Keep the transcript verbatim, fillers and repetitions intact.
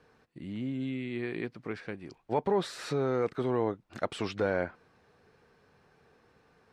И это происходило. Вопрос, от которого, обсуждая